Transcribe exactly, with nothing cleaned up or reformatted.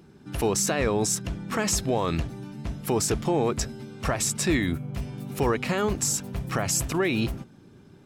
For sales, press one. For support, press two. For accounts, press three.